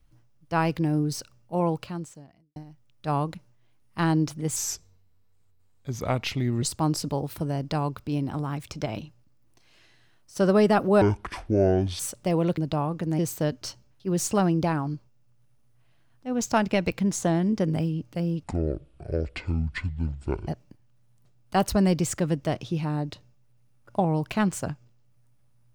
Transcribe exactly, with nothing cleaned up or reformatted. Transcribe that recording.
diagnose oral cancer in their dog, and this is actually re- responsible for their dog being alive today. So the way that worked was they were looking at the dog and they noticed that he was slowing down. They were starting to get a bit concerned, and they, they got Otto to the vet. That's when they discovered that he had oral cancer.